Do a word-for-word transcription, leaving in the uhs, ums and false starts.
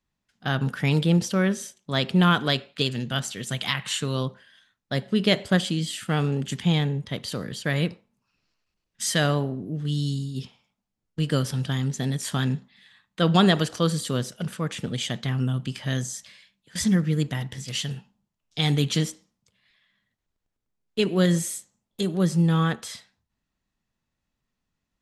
um Crane game stores, like not like Dave and Buster's, like actual, like we get plushies from Japan type stores, right? So we we go sometimes and it's fun. The one that was closest to us unfortunately shut down though because it was in a really bad position. And they just it was it was not